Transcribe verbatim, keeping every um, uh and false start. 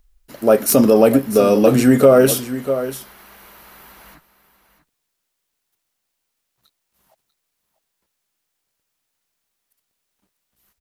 like some of the like the luxury cars. Luxury cars.